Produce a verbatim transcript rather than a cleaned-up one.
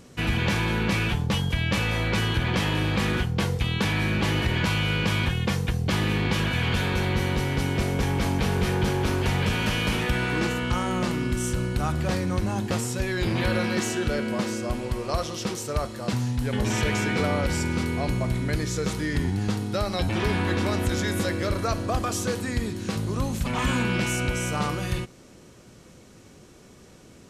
Sile pa samo lažeš ko sraka, ima seksi glas, ampak meni se zdi, da na drugi konci žice grda baba sedi. Ruf, am, smo same.